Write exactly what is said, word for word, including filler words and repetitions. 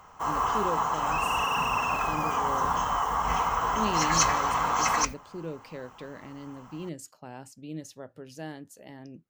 in the Pluto class of Underworld Queen, that is obviously the Pluto character, and in the Venus class, Venus represents and